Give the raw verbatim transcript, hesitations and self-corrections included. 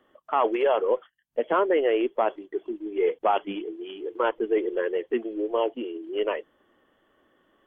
ခါဝေးကတော့တခြားနိုင်ငံရေးပါတီတစ်ခုခုရဲ့ပါတီအမည်အမှားတစိမ့်အမှန်နဲ့စိတ်ကူးမှရှိရင်ရင်းနိုင်